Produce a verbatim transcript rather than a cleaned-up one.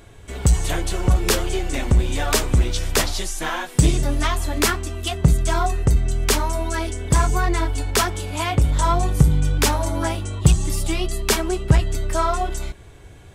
Turn to a million, then we all rich. That's just how I feel. Be the last one out to get this dough. No way. Love one of your bucket-headed hoes. No way. Hit the streets, then we break the code.